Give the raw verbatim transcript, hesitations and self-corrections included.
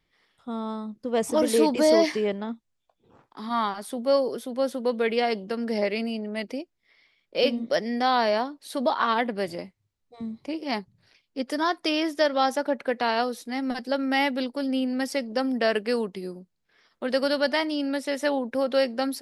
हाँ, तो वैसे भी और लेट ही सुबह, सोती है ना। हाँ सुबह सुबह सुबह बढ़िया एकदम गहरी नींद में थी। एक हम्म। बंदा आया सुबह आठ बजे। हम्म। ठीक है। इतना तेज दरवाजा खटखटाया उसने, मतलब मैं बिल्कुल नींद में से एकदम डर के उठी हूँ। और देखो तो पता है नींद में से ऐसे उठो तो एकदम